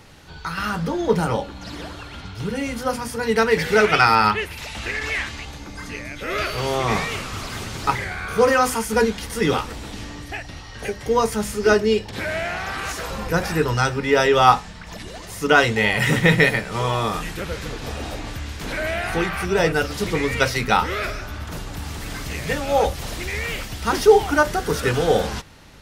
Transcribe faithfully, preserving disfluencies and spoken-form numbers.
あー、どうだろう。ブレイズはさすがにダメージ食らうかな。うん。あ、これはさすがにきついわ。ここはさすがにガチでの殴り合いは辛いね。うん。こいつぐらいになるとちょっと難しいか。でも多少食らったとしても